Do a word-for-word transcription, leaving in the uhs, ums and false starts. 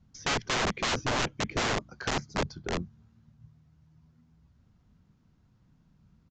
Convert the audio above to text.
saved because he had become accustomed to them.